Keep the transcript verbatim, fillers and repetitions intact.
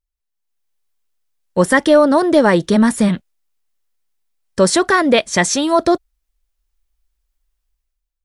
お酒を飲んではいけません。図書館で写真を撮って